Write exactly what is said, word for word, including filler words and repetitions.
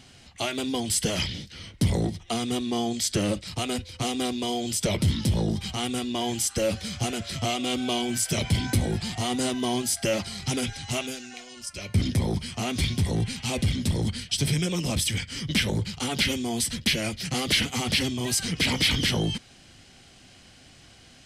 I'm a monster. I'm a monster. I'm a I'm a monster. I'm a monster. I'm a I'm a monster. I'm a monster. I'm a I'm a monster. I'm I'm Je te fais même un drap si tu veux. I'm a monstre. I'm a I'm a monstre.